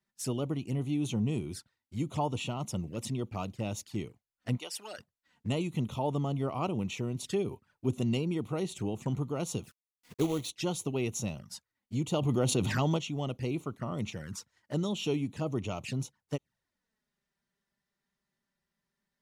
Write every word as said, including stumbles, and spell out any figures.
Celebrity interviews or news, you call the shots on what's in your podcast queue. And guess what? Now you can call them on your auto insurance too with the Name Your Price tool from Progressive. It works just the way it sounds. You tell Progressive how much you want to pay for car insurance, and they'll show you coverage options that